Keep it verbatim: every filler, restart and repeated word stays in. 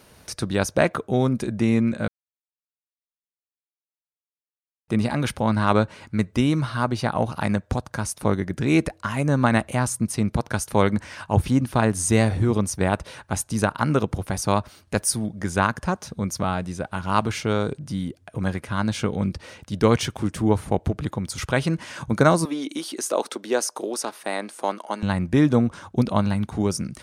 Tobias Beck und den, äh, den ich angesprochen habe, mit dem habe ich ja auch eine Podcast-Folge gedreht. Eine meiner ersten zehn Podcast-Folgen. Auf jeden Fall sehr hörenswert, was dieser andere Professor dazu gesagt hat. Und zwar diese arabische, die amerikanische und die deutsche Kultur vor Publikum zu sprechen. Und genauso wie ich ist auch Tobias großer Fan von Online-Bildung und Online-Kursen.